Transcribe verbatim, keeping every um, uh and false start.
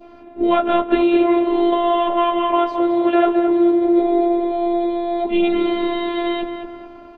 وأطيعوا الله ورسوله